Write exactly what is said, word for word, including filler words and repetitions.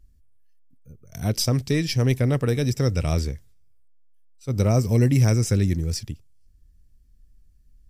at some stage हमें करना पड़ेगा जिस तरह दराज है. So Daraz already has a Saleh University.